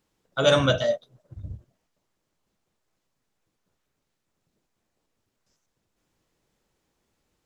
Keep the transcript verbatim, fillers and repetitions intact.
अगर हम बताएं तो।